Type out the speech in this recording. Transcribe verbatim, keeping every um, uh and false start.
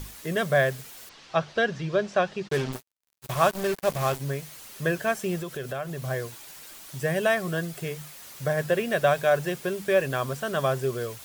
इन बैदि अख़्तर जीवन साखी फ़िल्म भाग मिल्खा भाग में मिल्खा सिंह जो किरदारु निभायो, जंहिं लाइ हुननि खे बहितरीन अदाकार जे फ़िल्मफेयर इनाम सां नवाज़ियो वियो।